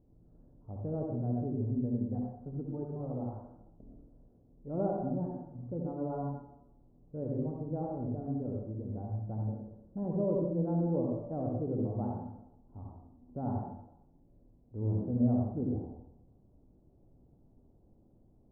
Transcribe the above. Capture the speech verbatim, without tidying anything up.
好，这道题呢自己重新整理一下，这是不会错了吧？有了，你看正常的吧？对，联盟成交，哎，下面就有几简单三个。那你说我几简单，如果要有四个怎么办？好，再来，如果真的要有四个，